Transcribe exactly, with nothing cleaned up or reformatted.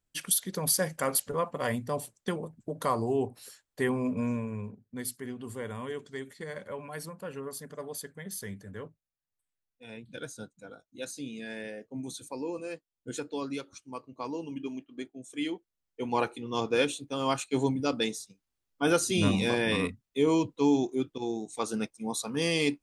que estão cercados pela praia. Então, ter o, o calor, ter um, um- nesse período do verão, eu creio que é, é o mais vantajoso assim para você conhecer, entendeu? É interessante, cara. E assim, é, como você falou, né? Eu já estou ali acostumado com calor, não me dou muito bem com frio. Eu moro aqui no Nordeste, então eu acho que eu vou me dar bem, sim. Mas assim, Não, é, bacana. eu tô, eu tô fazendo aqui um orçamento,